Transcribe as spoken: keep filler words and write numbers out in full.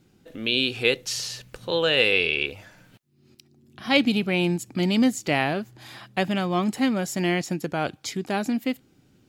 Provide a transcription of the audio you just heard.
Me hit play. Hi, Beauty Brains. My name is Dev. I've been a longtime listener since about two thousand fifteen.